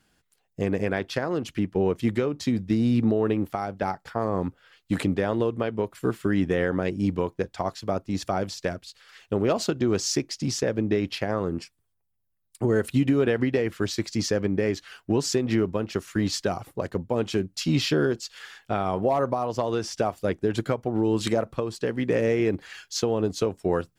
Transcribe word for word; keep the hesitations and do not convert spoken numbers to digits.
And and I challenge people, if you go to the morning five dot com, you can download my book for free there, my ebook that talks about these five steps. And we also do a sixty-seven day challenge where if you do it every day for sixty-seven days, we'll send you a bunch of free stuff, like a bunch of t-shirts, uh, water bottles, all this stuff. Like there's a couple rules. You got to post every day and so on and so forth.